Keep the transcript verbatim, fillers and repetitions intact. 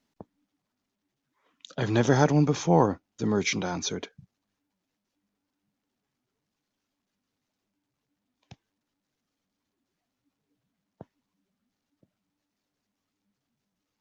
"I've never had one before," the merchant answered.